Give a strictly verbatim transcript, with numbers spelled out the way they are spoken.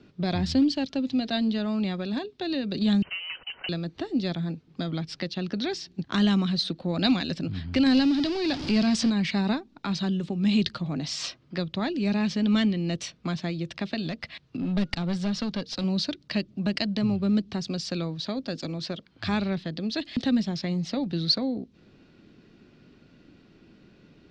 በራስም ሰርተ ብትመጣ እንጀራውን ያበልሃል ያን ለመጣ እንጀራህን መብላት እስከቻልክ ድረስ አላማህ እሱ ከሆነ ማለት ነው ግን አላማህ ደግሞ የራስን አሻራ አሳልፎ መሄድ ከሆነስ ገብቷል የራስን ማንነት ማሳየት ከፈለክ በቃ በዛ ሰው ተጽኖ ስር በቀደመው በመታስመስለው ሰው ተጽኖ ስር ካረፈ ድምጽ ተመሳሳይን ሰው ብዙ ሰው